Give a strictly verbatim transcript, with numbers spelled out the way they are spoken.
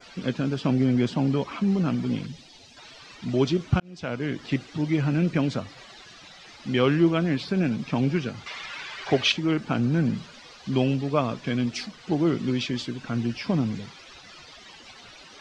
애틀랜타 성경교회 성도 한 분 한 분이 모집한 자를 기쁘게 하는 병사, 면류관을 쓰는 경주자, 곡식을 받는 농부가 되는 축복을 누리실 수 있게 간절히 축원합니다.